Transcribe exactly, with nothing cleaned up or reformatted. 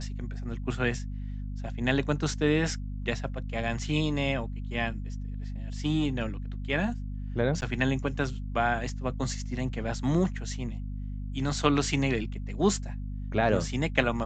así que empezando el curso es, o sea, a final de cuentas ustedes, ya sea para que hagan cine o que quieran este, reseñar cine o lo que tú quieras, claro. O sea, a final de cuentas va, esto va a consistir en que veas mucho cine y no solo cine del que te gusta, claro, sino cine que a lo mejor